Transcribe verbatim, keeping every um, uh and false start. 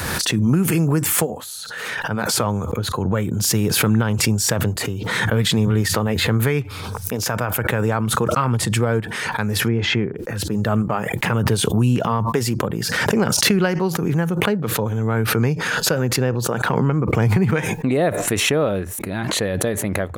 to Moving with Force. And that song was called Wait and See. It's from nineteen seventy, originally released on H M V. In South Africa, the album's called Armitage Road, and this reissue has been done by Canada's We Are Busybodies. I think that's two labels that we've never played before in a row for me. Certainly two labels that I can't remember playing anyway. Yeah, for sure. Actually, I don't think I've